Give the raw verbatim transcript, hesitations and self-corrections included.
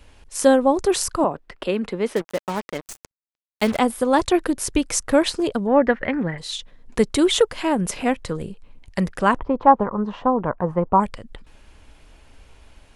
Sir Walter Scott came to visit the artist, and as the latter could speak scarcely a word of English, the two shook hands heartily and clapped each other on the shoulder as they parted.